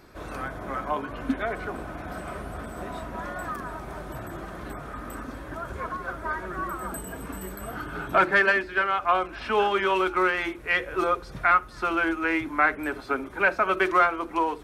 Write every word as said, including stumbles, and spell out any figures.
Alright, right, I'll let you go, sure. Okay, ladies and gentlemen, I'm sure you'll agree it looks absolutely magnificent. Let's have a big round of applause.